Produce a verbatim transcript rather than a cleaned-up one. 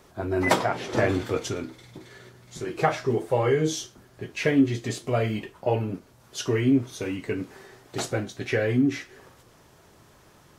and then the catch ten button. So the cash drawer fires, the change is displayed on screen so you can dispense the change.